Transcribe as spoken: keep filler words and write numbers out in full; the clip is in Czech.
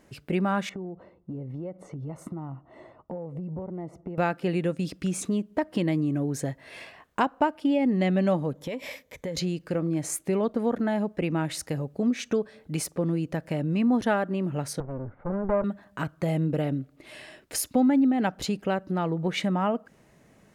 primášů je věc jasná. O výborné zpěváky lidových písní taky není nouze. A pak je nemnoho těch, kteří kromě stylotvorného primášského kumštu disponují také mimořádným hlasovým fondem a témbrem. Vzpomeňme například na Luboše Málka.